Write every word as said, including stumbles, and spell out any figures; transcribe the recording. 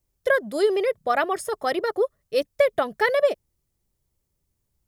ମାତ୍ର ଦୁଇ ମିନିଟ୍ ପରାମର୍ଶ କରିବାକୁ ଏତେ ଟଙ୍କା ନେବେ?